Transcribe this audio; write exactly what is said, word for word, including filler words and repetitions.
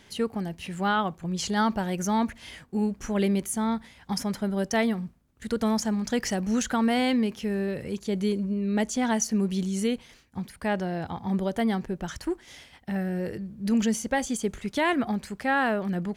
qu'on a pu voir pour Michelin, par exemple, ou pour les médecins en Centre-Bretagne, ont plutôt tendance à montrer que ça bouge quand même et, que, et qu'il y a des matières à se mobiliser, en tout cas de, en, en Bretagne, un peu partout. Euh, donc je ne sais pas si c'est plus calme. En tout cas, on a beaucoup